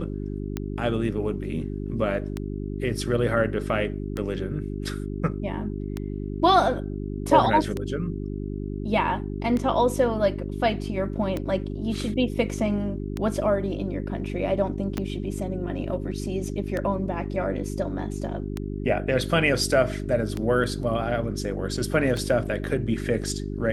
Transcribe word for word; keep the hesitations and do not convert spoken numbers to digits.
I believe it would be, but it's really hard to fight religion. Yeah. Well, to organize also, religion. Yeah, and to also like fight to your point, like you should be fixing what's already in your country. I don't think you should be sending money overseas if your own backyard is still messed up. Yeah, there's plenty of stuff that is worse. Well, I wouldn't say worse. There's plenty of stuff that could be fixed right